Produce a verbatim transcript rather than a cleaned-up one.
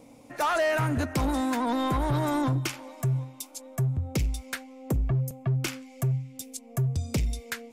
काले रंग तो